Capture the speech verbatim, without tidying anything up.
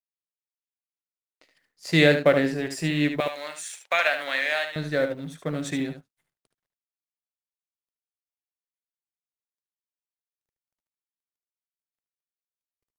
Sí, al parecer sí, vamos para nueve años de habernos conocido.